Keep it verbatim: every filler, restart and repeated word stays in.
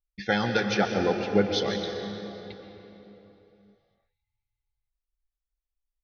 He found a Jackalope's website.